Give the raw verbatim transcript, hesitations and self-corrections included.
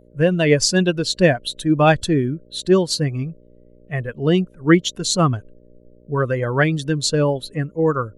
Then they ascended the steps two by two, still singing, and at length reached the summit, where they arranged themselves in order